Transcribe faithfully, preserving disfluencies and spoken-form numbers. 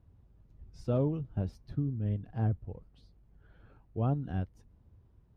Seoul has two main airports, one at